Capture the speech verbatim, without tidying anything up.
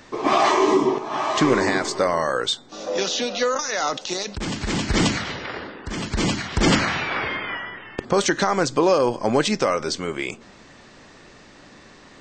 Two and a half stars. You'll shoot your eye out, kid. Post your comments below on what you thought of this movie.